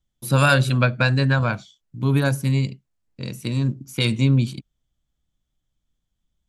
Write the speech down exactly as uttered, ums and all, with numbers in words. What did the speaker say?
Bu sefer şimdi bak bende ne var? Bu biraz seni e, senin sevdiğin bir